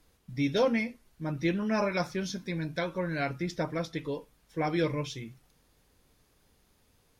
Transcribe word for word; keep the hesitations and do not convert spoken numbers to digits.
Didone mantiene una relación sentimental con el artista plástico Flavio Rossi.